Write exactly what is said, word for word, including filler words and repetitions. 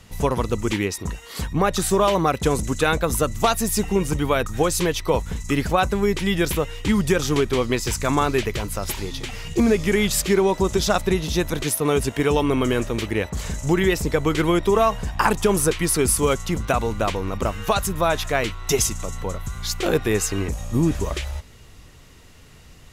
форварда «Буревестника». В матче с Уралом Артем Сбутянков за двадцать секунд забивает восемь очков, перехватывает лидерство и удерживает его вместе с командой до конца встречи. Именно героический рывок латыша в третьей четверти становится переломным моментом в игре. «Буревестник» обыгрывает Урал, а Артем записывает свой актив дабл-дабл, набрав двадцать два очка и десять подборов. Что это, если не good work?